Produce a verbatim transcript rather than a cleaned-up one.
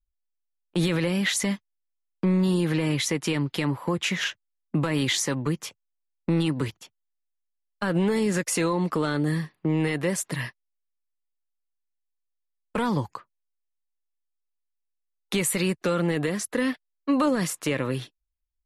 Являешься, не являешься тем, кем хочешь, боишься быть, не быть. Одна из аксиом клана Недестра. Пролог. Кесри Тор Недестра была стервой.